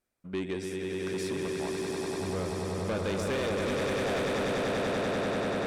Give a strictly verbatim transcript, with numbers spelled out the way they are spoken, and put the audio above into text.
biggest consumer point. Right. But they said